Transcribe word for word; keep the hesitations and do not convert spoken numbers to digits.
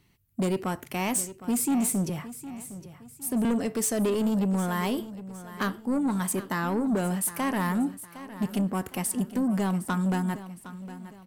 dari podcast Visi di Senja. Sebelum episode ini dimulai, aku mau ngasih tahu bahwa sekarang bikin podcast itu gampang banget.